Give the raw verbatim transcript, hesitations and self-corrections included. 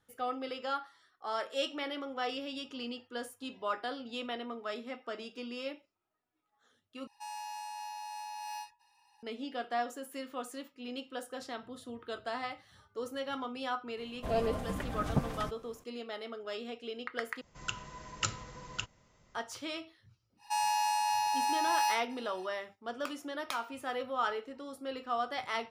Discount मिलेगा। और एक मैंने मंगवाई है ये क्लिनिक प्लस की बॉटल, ये मैंने मंगवाई है परी के लिए, क्योंकि नहीं करता है, उसे सिर्फ और सिर्फ क्लिनिक प्लस का शैम्पू सूट करता है। तो उसने कहा मम्मी आप मेरे लिए क्लिनिक प्लस की बॉटल मंगवा दो, तो उसके लिए मैंने मंगवाई है क्लिनिक प्लस की। अच्छे इसमें ना एग मिला हुआ है, मतलब इसमें ना काफ़ी सारे वो आ रहे थे तो उसमें लिखा हुआ था एग